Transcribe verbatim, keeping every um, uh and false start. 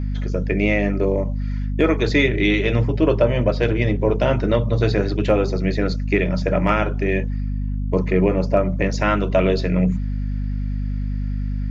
que está teniendo. Yo creo que sí, y en un futuro también va a ser bien importante, ¿no? No sé si has escuchado de estas misiones que quieren hacer a Marte, porque, bueno, están pensando tal vez en un